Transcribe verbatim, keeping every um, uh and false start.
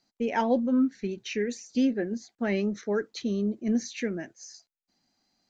The album features Stevens playing fourteen instruments.